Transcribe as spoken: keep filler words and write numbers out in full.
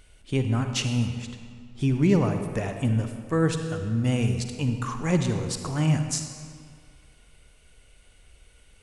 He had not changed. He realized that in the first amazed, incredulous glance.